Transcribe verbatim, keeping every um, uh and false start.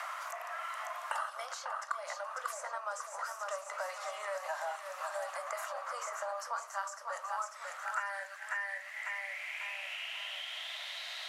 mentioned quite a number of cinemas both around about Europe, you know, in different places, and I was wanting to ask a bit more. Um, and